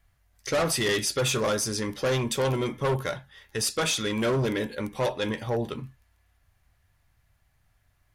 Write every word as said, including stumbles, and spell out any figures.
Cloutier specializes in playing tournament poker, especially no-limit and pot-limit hold'em.